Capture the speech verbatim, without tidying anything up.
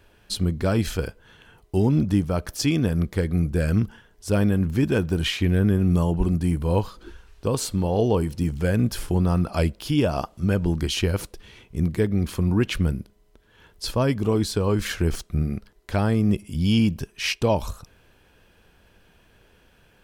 McGuire und die Vakzinen gegen dem seinen wieder erschienen in Melbourne die Woche, das mal auf die Wand von einem IKEA-Möbelgeschäft in Gegend von Richmond. Zwei große Aufschriften, kein Jid Stoch.